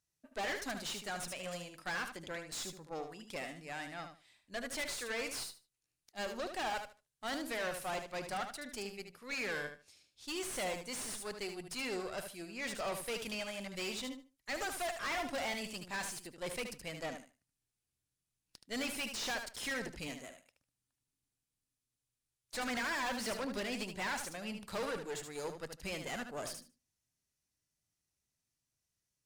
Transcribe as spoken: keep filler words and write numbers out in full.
Better time to shoot down some alien craft than during the Super Bowl weekend. Yeah, I know. Another texter writes, uh, look up Unverified by Doctor David Greer. He said this is what they would do a few years ago. Oh, fake an alien invasion? I, look, I don't put anything past these people. They faked the pandemic. Then they faked a shot to cure the pandemic. So, I mean, I, I, was, I wouldn't put anything past them. I mean, COVID was real, but the pandemic wasn't.